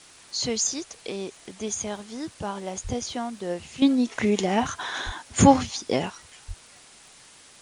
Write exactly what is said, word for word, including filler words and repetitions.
Ce site est desservi par la station de funiculaire Fourvière.